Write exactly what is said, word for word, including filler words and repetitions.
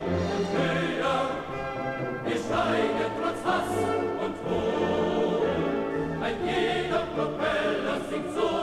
Wir steigen trotz Hass und Tod, ein jeder Propeller singt so.